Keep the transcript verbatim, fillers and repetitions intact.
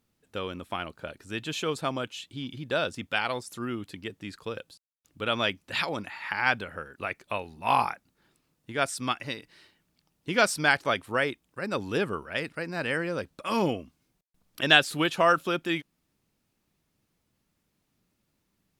though, in the final cut, because it just shows how much he, he does. He battles through to get these clips. But I'm like, that one had to hurt, like, a lot. He got smacked. He got smacked, like, right right in the liver, right? Right in that area, like, boom. And that switch hard flip that he...